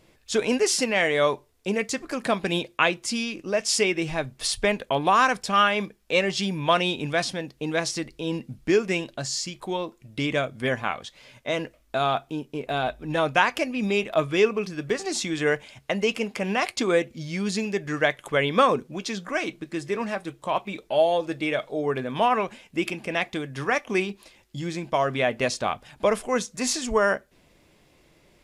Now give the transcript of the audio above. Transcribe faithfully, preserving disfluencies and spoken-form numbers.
So in this scenario, in a typical company, I T, let's say they have spent a lot of time, energy, money, investment invested in building a S Q L data warehouse. And uh, uh, now that can be made available to the business user, and they can connect to it using the direct query mode, which is great because they don't have to copy all the data over to the model. They can connect to it directly using Power B I Desktop. But of course, this is where